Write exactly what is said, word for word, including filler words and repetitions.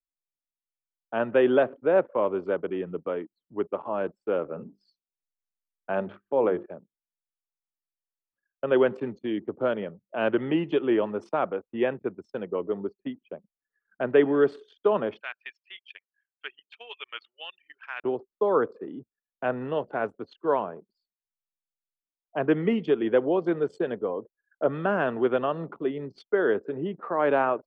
And they left their father Zebedee in the boat with the hired servants and followed him. And they went into Capernaum. And immediately on the Sabbath, he entered the synagogue and was teaching. And they were astonished at his teaching, for he taught them as one who had authority and not as the scribes. And immediately there was in the synagogue a man with an unclean spirit, and he cried out,